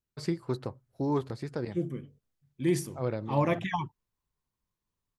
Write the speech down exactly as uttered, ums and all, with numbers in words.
Sí, justo, justo, así está bien. Súper. Listo. Ahora, mira, Ahora, ¿qué hago?